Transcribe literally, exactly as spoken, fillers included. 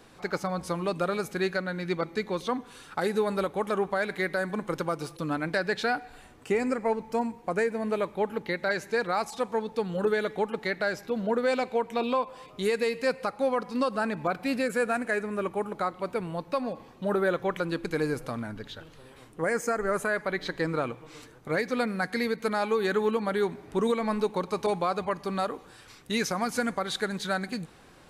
ఆర్థిక సంవత్సరంలో ధరల స్థిరీకరణ నిధి భర్తీ కోసం ఐదు వందల కోట్ల రూపాయల కేటాయింపును ప్రతిపాదిస్తున్నాను. అంటే అధ్యక్ష, కేంద్ర ప్రభుత్వం పదహైదు వందల కోట్లు కేటాయిస్తే రాష్ట్ర ప్రభుత్వం మూడు వేల కోట్లు కేటాయిస్తూ మూడు వేల కోట్లలో ఏదైతే తక్కువ పడుతుందో దాన్ని భర్తీ చేసేదానికి ఐదు వందల కోట్లు కాకపోతే మొత్తము మూడు వేల కోట్లు అని చెప్పి తెలియజేస్తా ఉన్నాను అధ్యక్ష. వైఎస్ఆర్ వ్యవసాయ పరీక్ష కేంద్రాలు రైతుల నకిలీ విత్తనాలు, ఎరువులు మరియు పురుగుల మందు కొరతతో బాధపడుతున్నారు. ఈ సమస్యను పరిష్కరించడానికి